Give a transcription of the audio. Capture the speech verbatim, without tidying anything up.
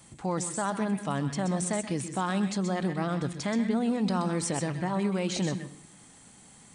Poor sovereign fund Temasek is vying to let a round of ten billion dollars at a valuation of